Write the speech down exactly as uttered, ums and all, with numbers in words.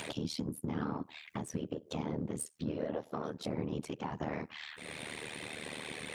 applications now as we begin this beautiful journey together.